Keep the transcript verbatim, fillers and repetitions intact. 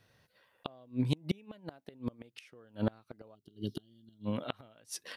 Um, hindi man natin ma-make sure na nakakagawa talaga tayo ng, ah, s